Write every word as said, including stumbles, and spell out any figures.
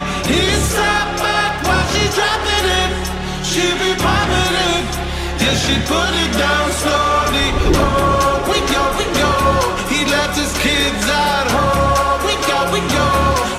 Inside back while she's dropping it, she be popping it, yeah, she put it down slowly. Oh, we go, we go, he left his kids at home. We go, we go.